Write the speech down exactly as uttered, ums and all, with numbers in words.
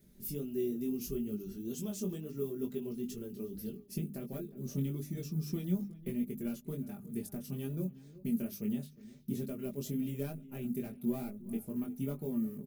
De, de un sueño lúcido. ¿Es más o menos lo, lo que hemos dicho en la introducción? Sí, tal cual. Un sueño lúcido es un sueño en el que te das cuenta de estar soñando mientras sueñas, y eso te abre la posibilidad a interactuar de forma activa con,